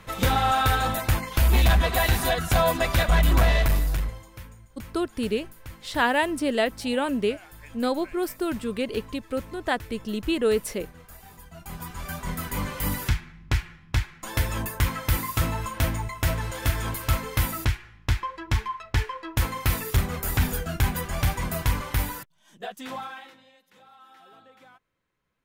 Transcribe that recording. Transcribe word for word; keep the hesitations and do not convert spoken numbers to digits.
উত্তর তীরে সারান জেলার চিরন্দে নবপ্রস্তর যুগের একটি প্রত্নতাত্ত্বিক লিপি রয়েছে।